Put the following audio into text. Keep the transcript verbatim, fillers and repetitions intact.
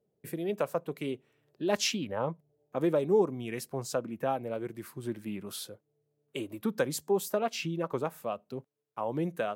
riferimento al fatto che la Cina aveva enormi responsabilità nell'aver diffuso il virus. E di tutta risposta la Cina cosa ha fatto? Ha aumentato